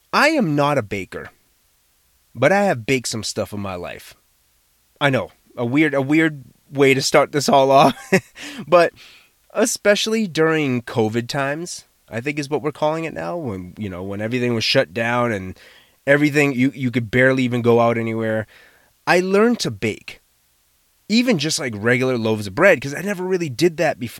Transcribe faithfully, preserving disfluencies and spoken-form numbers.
I am not a baker, but I have baked some stuff in my life. I know, a weird, a weird way to start this all off, but especially during COVID times, I think is what we're calling it now, when, you know, when everything was shut down and everything, you, you could barely even go out anywhere. I learned to bake, even just like regular loaves of bread, because I never really did that before.